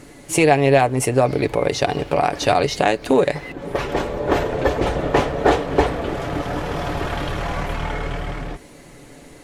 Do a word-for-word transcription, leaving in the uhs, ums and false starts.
Licencirani radnici dobili povećanje plaća, ali šta je tu je?